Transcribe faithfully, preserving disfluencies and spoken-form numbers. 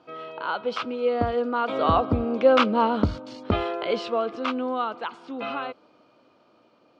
hab ich mir immer Sorgen gemacht. Ich wollte nur, dass du heil